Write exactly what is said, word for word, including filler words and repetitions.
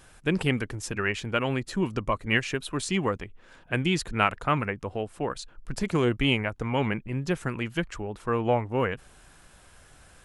Then came the consideration that only two of the buccaneer ships were seaworthy, and these could not accommodate the whole force, particularly being at the moment indifferently victualled for a long voyage.